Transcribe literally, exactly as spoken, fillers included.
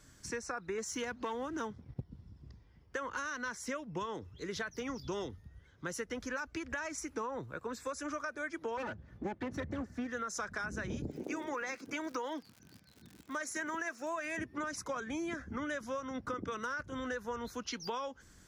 você saber se é bom ou não. Então, ah, nasceu bom, ele já tem o dom. Mas você tem que lapidar esse dom. É como se fosse um jogador de bola. De repente você tem um filho na sua casa aí e o moleque tem um dom. Mas você não levou ele para uma escolinha, não levou num campeonato, não levou num futebol.